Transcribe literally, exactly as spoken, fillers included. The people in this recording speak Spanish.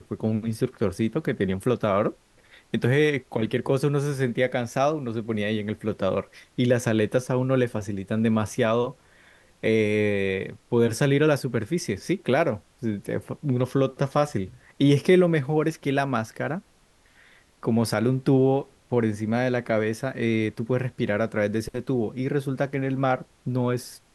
fue con un instructorcito que tenía un flotador. Entonces, cualquier cosa uno se sentía cansado, uno se ponía ahí en el flotador. Y las aletas a uno le facilitan demasiado eh, poder salir a la superficie. Sí, claro, se- te- uno flota fácil. Y es que lo mejor es que la máscara, como sale un tubo por encima de la cabeza, eh, tú puedes respirar a través de ese tubo. Y resulta que en el mar no es